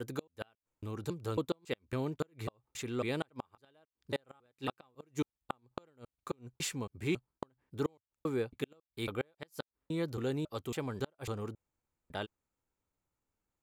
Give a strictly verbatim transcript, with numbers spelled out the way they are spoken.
Bharat गौदान champion तर घेवं आशिल्लो रशियन जाल्यार हेर अर्जुन राम कर्ण नकुल भीष्म भीम द्रोण भव्य एकलव्य हे सगळे धुलनी अतुलशे म्हणटात धनुर्धार खेळटाले.